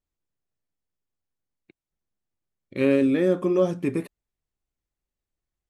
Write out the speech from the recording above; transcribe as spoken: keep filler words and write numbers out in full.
اللي هي كل واحد بيبيك